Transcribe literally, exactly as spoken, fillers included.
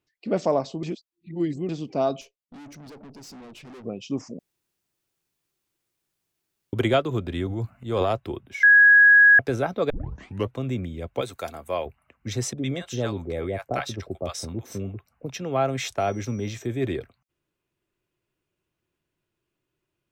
que vai falar sobre os resultados e últimos acontecimentos relevantes do fundo. Obrigado, Rodrigo, e olá a todos. Apesar do agravamento da pandemia após o carnaval, os recebimentos de aluguel e a taxa de ocupação do fundo continuaram estáveis no mês de fevereiro.